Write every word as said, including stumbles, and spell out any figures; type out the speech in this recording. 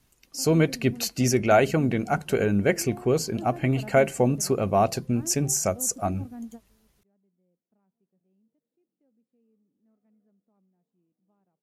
Somit gibt diese Gleichung den aktuellen Wechselkurs in Abhängigkeit vom zu erwarteten Zinssatz an.